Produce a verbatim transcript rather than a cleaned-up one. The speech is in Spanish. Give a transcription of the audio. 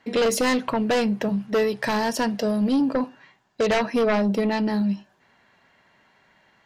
La iglesia del convento, dedicada a Santo Domingo, era ojival de una nave.